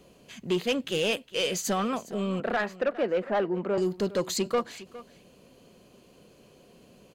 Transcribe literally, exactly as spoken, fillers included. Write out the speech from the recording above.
Dicen que, que son un rastro que deja algún producto tóxico.